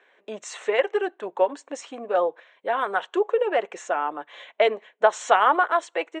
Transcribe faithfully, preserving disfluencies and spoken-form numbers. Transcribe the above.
iets verdere toekomst misschien wel ja, naartoe kunnen werken samen. En dat samen aspect